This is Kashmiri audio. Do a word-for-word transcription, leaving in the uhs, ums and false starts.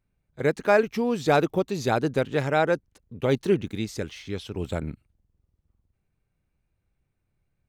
رٮ۪تہٕ کالہِ چھُ زیادٕ کھۄتہٕ زیادٕ درجہٕ حرارت دۄیتٔرہ ڈگری سیلسیس روزان۔